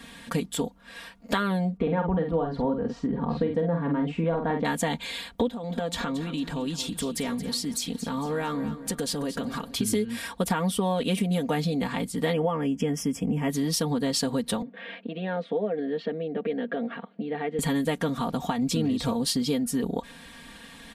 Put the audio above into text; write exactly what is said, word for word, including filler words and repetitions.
可以做。当然点亮不能做完所有的事哈，所以真的还蛮需要大家在不同的场域里头一起做这样的事情，然后让这个社会更好。其实我常说，也许你很关心你的孩子，但你忘了一件事情，你孩子是生活在社会中，一定要所有人的生命都变得更好，你的孩子才能在更好的环境里头实现自我。